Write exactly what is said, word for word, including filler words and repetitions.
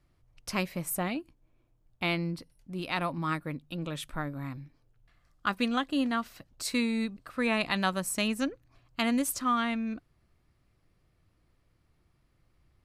TAFE-Essay, and the Adult Migrant English Program. I've been lucky enough to create another season, and in this time